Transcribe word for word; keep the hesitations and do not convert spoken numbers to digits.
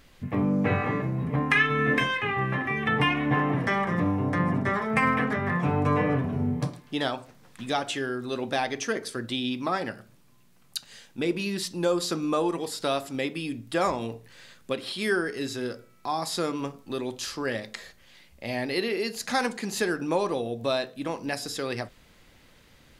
You know, you got your little bag of tricks for D minor. Maybe you know some modal stuff, maybe you don't, but here is an awesome little trick. And it, it's kind of considered modal, but you don't necessarily have...